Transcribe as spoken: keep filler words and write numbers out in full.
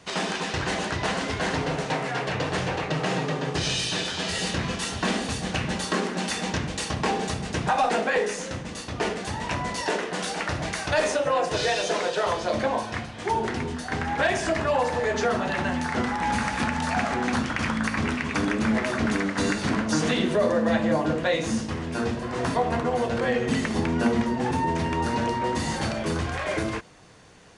How about the bass? Make some noise for Dennis on the drums. Oh, come on. Woo. Make some noise for your German in there. Steve Robert right here on the bass. From the North Bay.